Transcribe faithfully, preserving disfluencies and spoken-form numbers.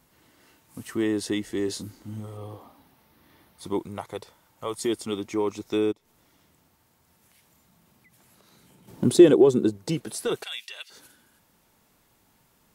Which way is he facing? Oh, it's about knackered. I would say it's another George the Third. I'm saying it wasn't as deep, it's still a canny depth.